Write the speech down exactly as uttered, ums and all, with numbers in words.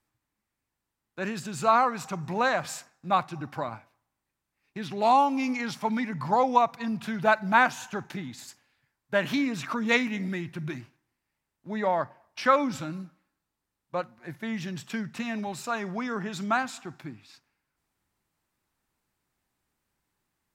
That his desire is to bless, not to deprive. His longing is for me to grow up into that masterpiece that he is creating me to be. We are chosen, but Ephesians two ten will say we are his masterpiece.